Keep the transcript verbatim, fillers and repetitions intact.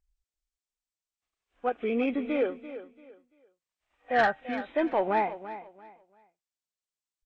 What do you need to do? There are a few simple ways.